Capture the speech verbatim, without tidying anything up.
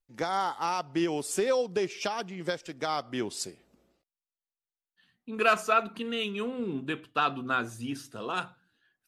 A, B ou C ou deixar de investigar A, B ou C? Engraçado que nenhum deputado nazista lá